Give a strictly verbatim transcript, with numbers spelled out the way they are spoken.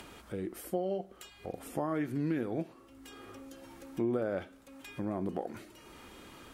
a four or five mil layer around the bottom.